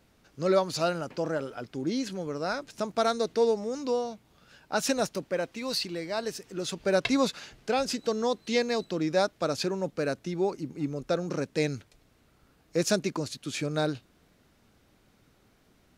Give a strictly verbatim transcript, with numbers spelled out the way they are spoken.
No le vamos a dar en la torre al, al turismo, ¿verdad? Están parando a todo mundo. Hacen hasta operativos ilegales. Los operativos, Tránsito no tiene autoridad para hacer un operativo y, y montar un retén. Es anticonstitucional.